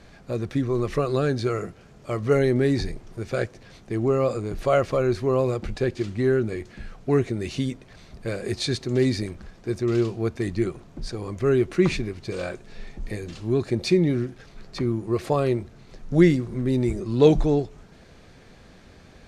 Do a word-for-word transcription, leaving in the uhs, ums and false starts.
Uh, the people in the front lines are are very amazing. The fact they wear all, the firefighters wear all that protective gear and they work in the heat. Uh, it's just amazing that they're able, what they do. So I'm very appreciative to that, and we'll continue to refine. We, meaning local